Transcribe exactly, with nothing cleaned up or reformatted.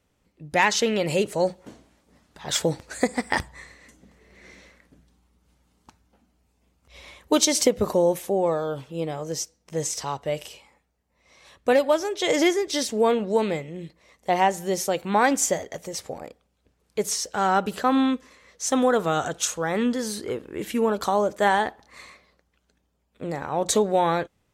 bashing and hateful. Bashful. Which is typical for, you know, this this topic. But it wasn't ju- it isn't just one woman that has this, like, mindset at this point. It's uh, become somewhat of a, a trend, if you want to call it that, now to want